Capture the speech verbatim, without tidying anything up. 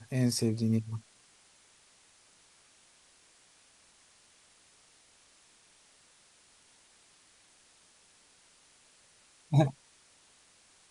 En sevdiğin yemek.